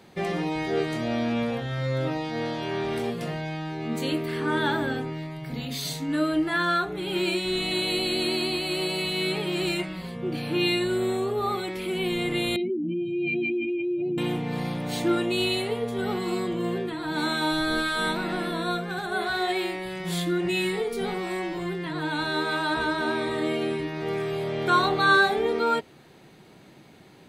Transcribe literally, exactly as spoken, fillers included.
যেথা কৃষ্ণ নামে ঢেউ ওঠে রে সুনীল যমুনায় সুনীল যমুনায় তোমার